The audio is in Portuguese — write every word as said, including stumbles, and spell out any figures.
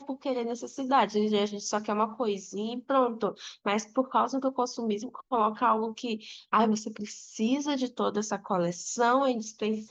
por querer necessidade, a gente só quer uma coisinha e pronto. Mas por causa do consumismo, coloca algo que, ai, você precisa de toda essa coleção, é indispensável.